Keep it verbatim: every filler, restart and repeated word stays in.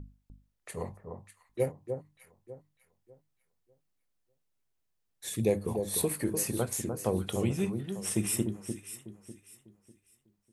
Tu vois. Bien, bien, bien, bien. Je suis Je suis d'accord. d'accord. Sauf que Sauf c'est que pas que c'est c'est pas pas autorisé, autorisé, c'est que c'est